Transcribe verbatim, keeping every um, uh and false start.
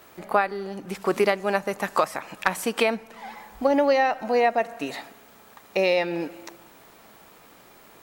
el cual discutir algunas de estas cosas. Así que, bueno, voy a, voy a partir. Eh,